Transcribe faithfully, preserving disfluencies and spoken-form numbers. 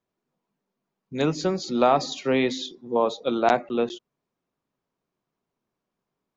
Nilsson's last race was a lacklustre